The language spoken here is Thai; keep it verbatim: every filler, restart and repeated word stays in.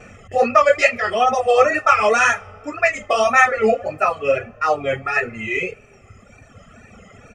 ผมต้องไปเปลี่ยนกับรปภด้วยหรือเปล่าล่ะคุณไม่ติดต่อมาไม่รู้ผมจะเอาเงินเอาเงินมาเดี๋ยวนี้